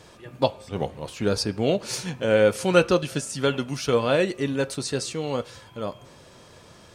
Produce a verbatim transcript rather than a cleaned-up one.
Bon, c'est bon. Alors celui-là, c'est bon. Euh, fondateur du festival de bouche à oreille et de l'association. Euh, alors.